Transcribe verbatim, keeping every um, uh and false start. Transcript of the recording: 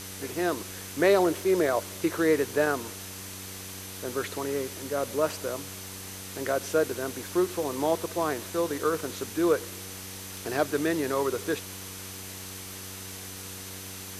him. Male and female, he created them. Then verse twenty-eight, and God blessed them. And God said to them, be fruitful and multiply and fill the earth and subdue it and have dominion over the fish